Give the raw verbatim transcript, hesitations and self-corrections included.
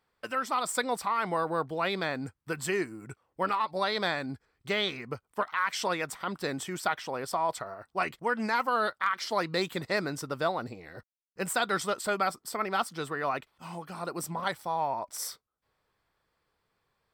There's not a single time where we're blaming the dude. We're not blaming Gabe for actually attempting to sexually assault her. Like, we're never actually making him into the villain here. Instead, there's so, so many messages where you're like, oh God, it was my fault.